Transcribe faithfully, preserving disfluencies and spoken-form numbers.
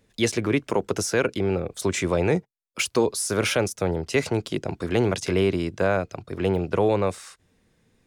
Если говорить про ПТСР именно в случае войны, что с совершенствованием техники, там, появлением артиллерии, да, там, появлением дронов,